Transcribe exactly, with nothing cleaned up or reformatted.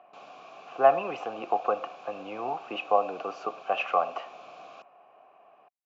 Fleming recently opened a new Fishball Noodle Soup restaurant.